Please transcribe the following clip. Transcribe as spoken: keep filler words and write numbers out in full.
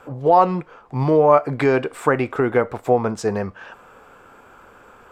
one more good Freddy Krueger performance in him.